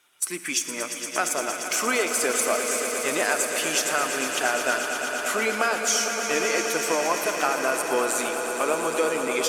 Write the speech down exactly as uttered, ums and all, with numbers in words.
اصلی پیش میاد. مثلا پری اکسرسایز یعنی از پیش تمرین کردن، پری مچ یعنی اتفاقات قبل از بازی. حالا ما داریم دیگه